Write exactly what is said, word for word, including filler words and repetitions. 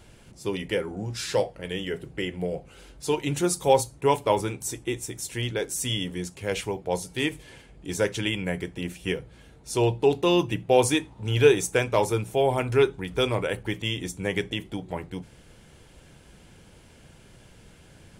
So you get a rude shock and then you have to pay more. So interest cost twelve thousand eight hundred sixty-three. Let's see if it's cash flow positive. It's actually negative here. So total deposit needed is ten thousand four hundred. Return on the equity is negative two point two.